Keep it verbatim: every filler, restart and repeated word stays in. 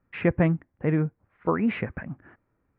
shipping. They do free shipping.